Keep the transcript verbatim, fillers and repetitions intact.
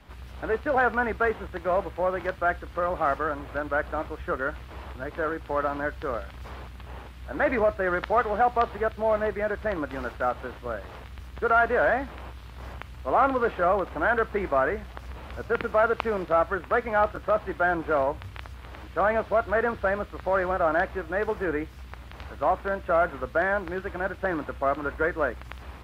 And they still have many bases to go before they get back to Pearl Harbor and then back to Uncle Sugar to make their report on their tour. And maybe what they report will help us to get more Navy entertainment units out this way. Good idea, eh? Well, on with the show with Commander Peabody, assisted by the Tune Toppers, breaking out the trusty banjo and showing us what made him famous before he went on active naval duty as officer in charge of the band, music, and entertainment department at Great Lakes.